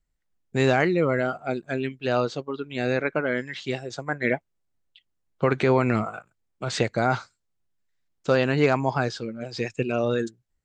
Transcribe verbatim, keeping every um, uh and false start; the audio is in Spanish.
de darle, ¿verdad? Al, al empleado esa oportunidad de recargar energías de esa manera, porque bueno, hacia acá todavía no llegamos a eso, ¿verdad? Hacia este lado